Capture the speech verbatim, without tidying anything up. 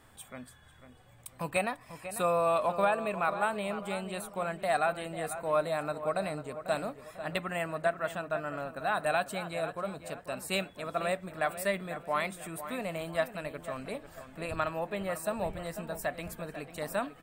Friends ఓకేనా. So ఒకవేళ మీరు మరలా నేమ్ చేంజ్ చేసుకోవాలంటే ఎలా చేంజ్ చేసుకోవాలి అన్నది కూడా నేను చెప్తాను. అంటే ఇప్పుడు నేను ముద్దాటి ప్రశాంత్ అన్నాను కదా, అది ఎలా చేంజ్ చేయాలో కూడా మీకు చెప్తాను. సేమ్ ఇవతల వైపు మీకు లెఫ్ట్ సైడ్ మీరు పాయింట్స్ చూస్తూ నేను ఏం చేస్తున్నాను ఇక్కడ చూడండి. మనం ఓపెన్ చేస్తాం. ఓపెన్ చేసిన తర్వాత సెట్టింగ్స్ మీద క్లిక్ చేసాం.